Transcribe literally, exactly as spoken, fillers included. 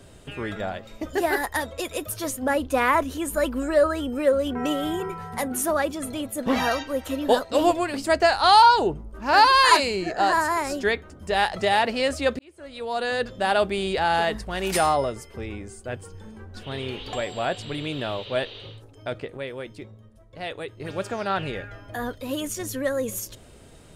Free guy. Yeah, um, it, it's just my dad. He's like really, really mean, and so I just need some help. Like, can you help oh, me? Oh, he's right there. Oh, hi. Uh, uh, hi. Strict da dad. Here's your pizza that you ordered. That'll be uh twenty dollars, please. That's twenty. Wait, what? What do you mean no? What? Okay, wait, wait. You... Hey, wait. What's going on here? Uh, he's just really. St